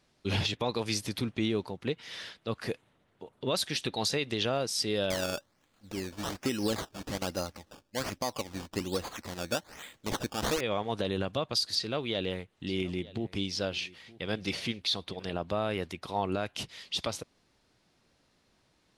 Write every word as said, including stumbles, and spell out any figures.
J'ai pas encore visité tout le pays au complet. Donc, bon, moi, ce que je te conseille déjà, c'est euh, de visiter l'ouest du Canada. Donc, moi, j'ai pas encore visité l'ouest du Canada, mais je te conseille vraiment d'aller là-bas parce que c'est là où il y a les, les, les beaux paysages. Il y a même des films qui sont tournés là-bas. Il y a des grands lacs. Je sais pas si